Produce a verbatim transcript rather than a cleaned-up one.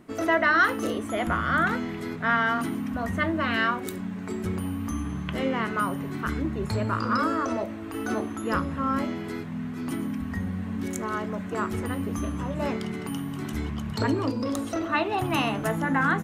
Sau đó chị sẽ bỏ uh, màu xanh vào. Đây là màu thực phẩm, chị sẽ bỏ một một giọt thôi. Rồi một giọt, sau đó chị sẽ khuấy lên. Bánh màu sẽ khuấy lên nè, và sau đó